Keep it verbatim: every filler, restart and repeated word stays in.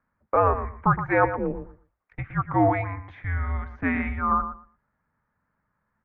Um, for example, if you're going to, say, you're